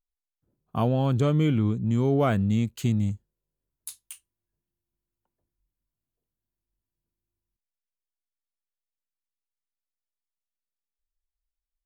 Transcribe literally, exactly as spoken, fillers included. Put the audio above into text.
Àwọn ọjọ́ mélòó ni ó wà ní kíni?